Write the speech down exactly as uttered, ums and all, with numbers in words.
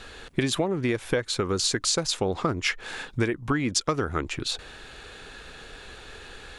It is one of the effects of a successful hunch that it breeds other hunches.